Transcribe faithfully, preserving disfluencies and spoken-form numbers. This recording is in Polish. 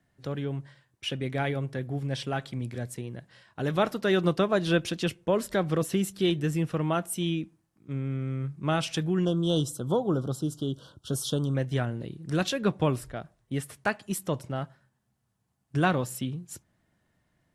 terytorium przebiegają te główne szlaki migracyjne. Ale warto tutaj odnotować, że przecież Polska w rosyjskiej dezinformacji ma szczególne miejsce w ogóle w rosyjskiej przestrzeni medialnej. Dlaczego Polska jest tak istotna dla Rosji